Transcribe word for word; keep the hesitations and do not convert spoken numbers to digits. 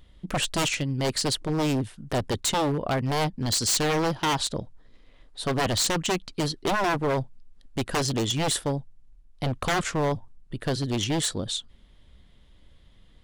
Superstition makes us believe that the two are not necessarily hostile, so that a subject is illiberal because it is useful, and cultural because it is useless.